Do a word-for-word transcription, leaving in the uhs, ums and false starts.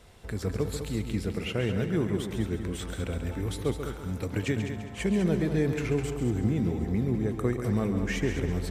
Забродский, які запрашае на беларускі выпуск Радыё Восток. Добры дзень. Сёння наведаем Чыжоўскую гміну, гміну, у якой амаль усе грамадскія